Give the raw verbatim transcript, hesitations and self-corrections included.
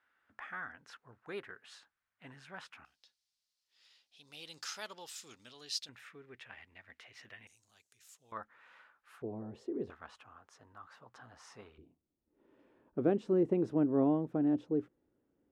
The parents were waiters in his restaurant. He made incredible food, Middle Eastern food, which I had never tasted anything like before, for a series of restaurants in Knoxville, Tennessee. Eventually, things went wrong financially.